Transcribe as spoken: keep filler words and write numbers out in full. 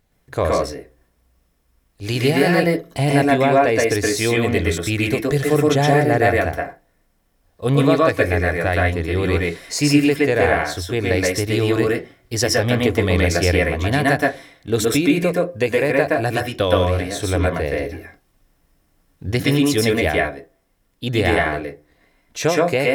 Cose. L'ideale è la più alta espressione dello spirito per forgiare la realtà. Ogni volta che la realtà interiore si rifletterà su quella esteriore, esattamente come la si era immaginata, lo spirito decreta la vittoria sulla materia. Definizione chiave. Ideale. Ciò che è